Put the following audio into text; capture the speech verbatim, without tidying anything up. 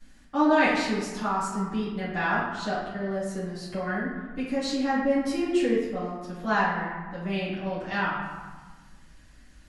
All night she was tossed and beaten about, shelterless in the storm, because she had been too truthful to flatter the vain old owl.